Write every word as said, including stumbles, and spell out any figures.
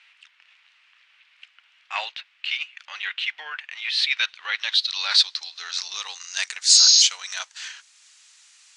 Alt key on your keyboard, and you see that right next to the lasso tool there's a little negative sign showing up.